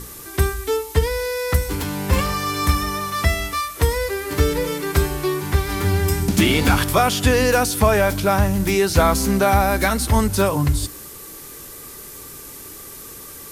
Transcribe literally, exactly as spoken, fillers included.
Die Nacht war still, das Feuer klein, wir saßen da ganz unter uns.